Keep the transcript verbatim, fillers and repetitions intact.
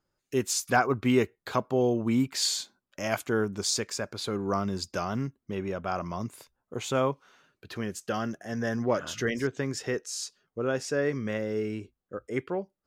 it's that would be a couple weeks after the six episode run is done, maybe about a month or so between it's done. And then what? Nice. Stranger Things hits, what did I say? May or April?